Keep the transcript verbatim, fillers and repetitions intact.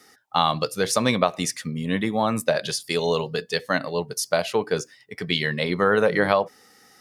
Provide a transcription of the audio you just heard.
Um, but there's something about these community ones that just feel a little bit different, a little bit special, because it could be your neighbor that you're helping.